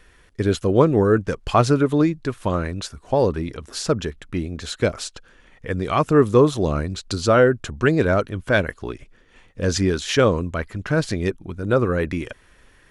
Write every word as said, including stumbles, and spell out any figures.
It is the one word that positively defines the quality of the subject being discussed, and the author of those lines desired to bring it out emphatically, as he has shown by contrasting it with another idea.